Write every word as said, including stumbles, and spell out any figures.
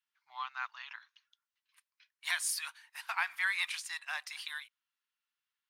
More on that later. Yes, uh, I'm very interested uh, to hear